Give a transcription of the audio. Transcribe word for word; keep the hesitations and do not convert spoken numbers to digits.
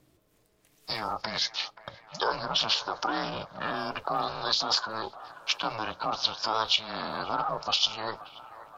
европейский. Да, европейское направление, рекорд на Естонского, что мы рекорд, задачи, верхом постижения.